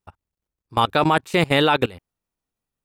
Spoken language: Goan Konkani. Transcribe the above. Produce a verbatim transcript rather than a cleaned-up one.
म्हाका मातशें हें लागलें